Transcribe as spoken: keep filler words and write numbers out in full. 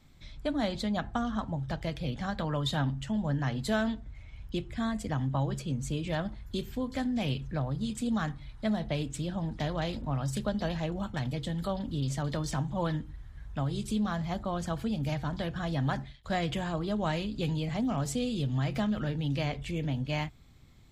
因為進入巴克穆特嘅其他道路上充滿泥漿。葉卡捷林堡前市長葉夫根尼羅伊茲曼因為被指控詆毀俄羅斯軍隊喺烏克蘭嘅進攻而受到審判。羅伊茲曼係一個受歡迎嘅反對派人物，佢係最後一位仍然喺俄羅斯而唔喺監獄裡面嘅著名嘅